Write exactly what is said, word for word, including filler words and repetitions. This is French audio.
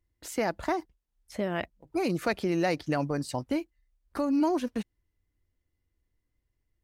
c'est après. C'est vrai. Et une fois qu'il est là et qu'il est en bonne santé, comment je peux